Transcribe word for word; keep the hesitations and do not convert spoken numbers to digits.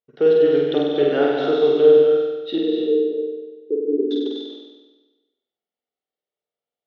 Poste du docteur Pénard, soixante-neuf, six cents.